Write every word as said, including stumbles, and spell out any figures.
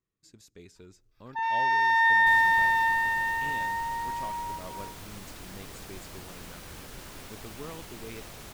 inclusive spaces aren't always the most inviting. And we're talking about what it means to make space for one another. With the world the way it